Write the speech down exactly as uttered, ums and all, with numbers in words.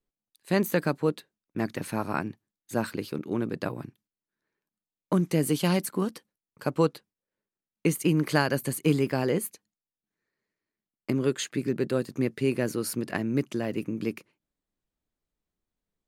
»Fenster kaputt«, merkt der Fahrer an, sachlich und ohne Bedauern. »Und der Sicherheitsgurt?« »Kaputt. Ist Ihnen klar, dass das illegal ist?« Im Rückspiegel bedeutet mir Pegasus mit einem mitleidigen Blick: